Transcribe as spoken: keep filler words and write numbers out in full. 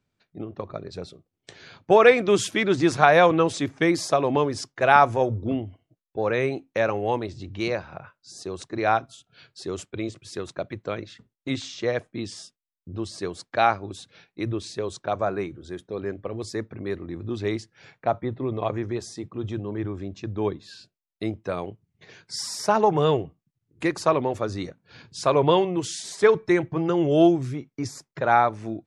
e não tocar nesse assunto. Porém, dos filhos de Israel não se fez Salomão escravo algum. Porém, eram homens de guerra, seus criados, seus príncipes, seus capitães e chefes dos seus carros e dos seus cavaleiros. Eu estou lendo para você, primeiro livro dos Reis, capítulo nove, versículo de número vinte e dois. Então, Salomão, o que que Salomão fazia? Salomão, no seu tempo, não houve escravo